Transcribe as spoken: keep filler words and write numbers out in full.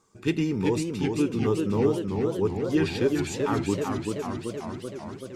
Pity most people do not know what gear shifts are good.